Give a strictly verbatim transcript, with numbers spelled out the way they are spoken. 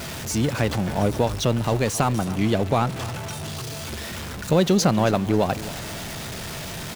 指係同外國進口嘅三文魚有關。各位早晨，我係林耀懷。